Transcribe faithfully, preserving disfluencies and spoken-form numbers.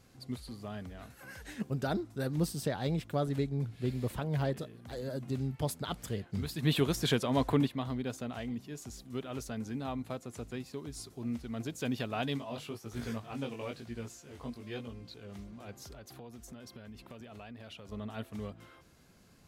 Das müsste sein, ja. Und dann? Dann müsstest du ja eigentlich quasi wegen, wegen Befangenheit äh, den Posten abtreten. Müsste ich mich juristisch jetzt auch mal kundig machen, wie das dann eigentlich ist. Es wird alles seinen Sinn haben, falls das tatsächlich so ist. Und man sitzt ja nicht alleine im Ausschuss, da sind ja noch andere Leute, die das äh, kontrollieren. Und ähm, als, als Vorsitzender ist man ja nicht quasi Alleinherrscher, sondern einfach nur